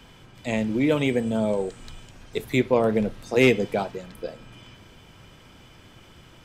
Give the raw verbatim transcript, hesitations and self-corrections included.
and we don't even know if people are going to play the goddamn thing.